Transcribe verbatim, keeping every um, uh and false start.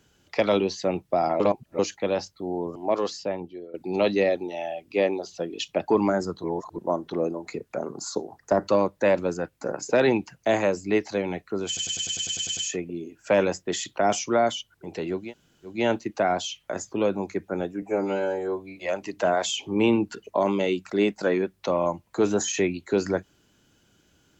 Kerelőszentpál, Maroskeresztúr, Marosszentgyörgy, Nagyernye, Gernyaszeg és Pest kormányzatról van tulajdonképpen szó. Tehát a tervezet szerint ehhez létrejön egy közösségi fejlesztési társulás, mint egy jogi, jogi entitás. Ez tulajdonképpen egy ugyanolyan jogi entitás, mint amelyik létrejött a közösségi közlekedés